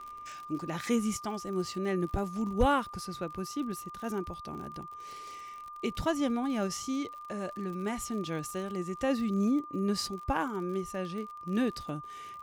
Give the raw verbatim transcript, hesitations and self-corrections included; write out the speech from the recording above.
Donc la résistance émotionnelle, ne pas vouloir que ce soit possible, c'est très important là-dedans. Et troisièmement, il y a aussi euh, le messenger, c'est-à-dire les États-Unis ne sont pas un messager neutre.